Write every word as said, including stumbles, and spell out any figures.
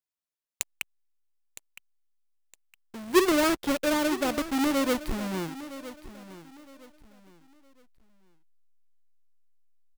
thimũ yake ĩrarĩ ithandũkũ-inĩ rĩrĩ itune.